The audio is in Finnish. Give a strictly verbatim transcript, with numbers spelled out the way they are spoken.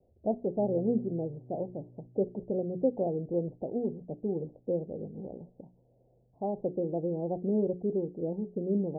Tässä sarjan ensimmäisessä osassa keskustelemme tekoälyn tuomista uusista tuulista terveydenhuollossa. Haastateltavina ovat neurokirurgi ja HUSin